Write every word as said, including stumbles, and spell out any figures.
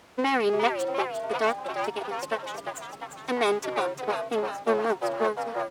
Mary next wants the doctor to get instructions, and then to answer what things were most wanted.